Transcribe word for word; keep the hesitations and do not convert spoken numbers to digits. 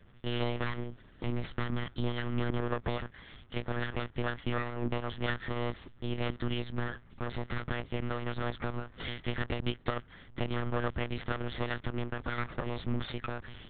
ilegal en España y en la Unión Europea, que con la reactivación de los viajes y del turismo pues está apareciendo y no sabes cómo. Fíjate, Víctor tenía un vuelo previsto a Bruselas también para Parazo, es músico